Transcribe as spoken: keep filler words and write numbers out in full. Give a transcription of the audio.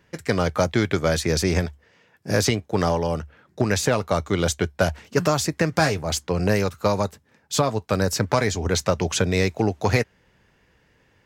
hetken aikaa tyytyväisiä siihen sinkkunaoloon, kunnes se alkaa kyllästyttää. Ja taas sitten päinvastoin ne, jotka ovat saavuttaneet sen parisuhdestatuksen, niin ei kuluko hetki.